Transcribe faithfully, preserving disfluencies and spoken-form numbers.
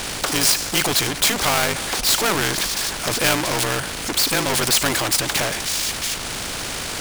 is equal to two pi square root of m over, oops, m over the spring constant k.